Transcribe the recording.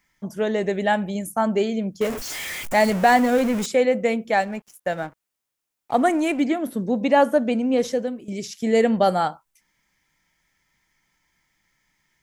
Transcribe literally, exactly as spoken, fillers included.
kontrol edebilen bir insan değilim ki. Yani ben öyle bir şeyle denk gelmek istemem. Ama niye biliyor musun? Bu biraz da benim yaşadığım ilişkilerim bana